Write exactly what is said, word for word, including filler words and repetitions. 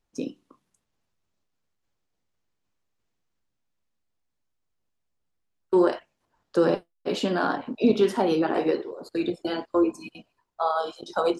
景。对对，是呢，预制菜也越来越多，所以这些都已经呃已经成为